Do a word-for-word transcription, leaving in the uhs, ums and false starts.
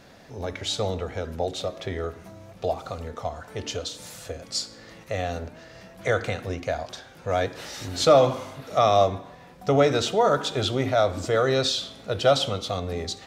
like your cylinder head bolts up to your block on your car. It just fits, and air can't leak out, right? Mm-hmm. So um, the way this works is we have various adjustments on these.